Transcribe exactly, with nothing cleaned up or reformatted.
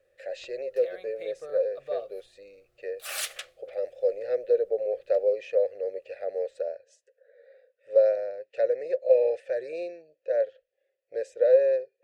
خشنی داده به مصرع فردوسی که خب همخوانی هم داره با محتوای شاهنامه که حماسه است و کلمه آفرین در مصرع